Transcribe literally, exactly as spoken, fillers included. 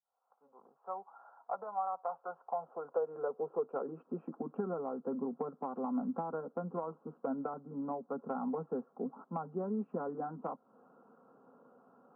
Partidului său, a demarat astăzi consultările cu socialiștii și cu celelalte grupări parlamentare pentru a-l suspenda din nou pe Traian Băsescu. Maghiarii și Alianța